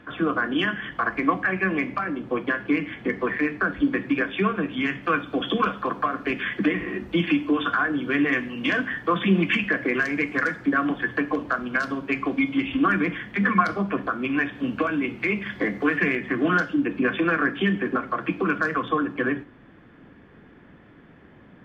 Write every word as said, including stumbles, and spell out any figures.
ciudadanía para que no caigan en pánico, ya que eh, pues estas investigaciones y estas posturas por parte de científicos a nivel eh, mundial no significa que el aire que respiramos esté contaminado de COVID diecinueve. Sin embargo, pues también es puntualmente, eh, pues eh, según las investigaciones recientes, las partículas aerosoles que de